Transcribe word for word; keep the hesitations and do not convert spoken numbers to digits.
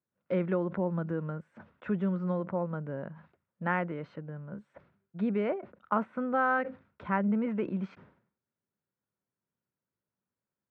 evli olup olmadığımız, çocuğumuzun olup olmadığı, nerede yaşadığımız gibi aslında kendimizle ilişki